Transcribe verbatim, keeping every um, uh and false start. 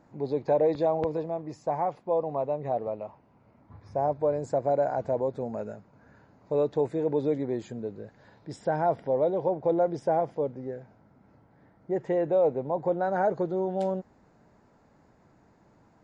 بزرگترای جمع گفتش من بیست و هفت بار اومدم کربلا، بیست و هفت بار این سفر عتبات اومدم، خدا توفیق بزرگی بهشون داده، بیست و هفت بار. ولی خب کلا بیست و هفت بار دیگه یه تعداده. ما کلا هر کدومون